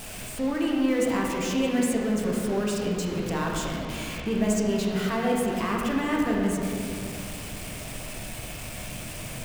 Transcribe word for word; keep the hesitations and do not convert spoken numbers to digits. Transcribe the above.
forty years after she and her siblings were forced into adoption. The investigation highlights the aftermath of Miz